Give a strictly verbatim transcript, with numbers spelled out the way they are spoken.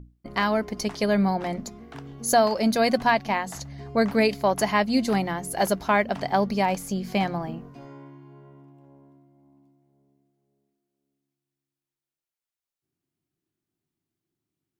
our particular moment. So enjoy the podcast. We're grateful to have you join us as a part of the L B I C family.